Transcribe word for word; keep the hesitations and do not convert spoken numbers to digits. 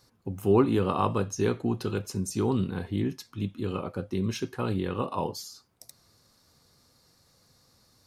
Obwohl ihre Arbeit sehr gute Rezensionen erhielt, blieb ihre akademische Karriere aus.